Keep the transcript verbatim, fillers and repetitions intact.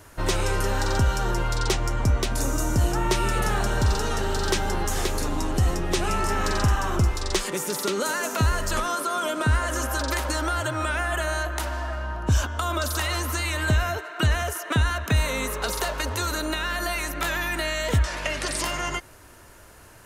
Is this the life I chose, or am I just a victim of the murder? All my sins to your love, bless my peace. I'm stepping through the night.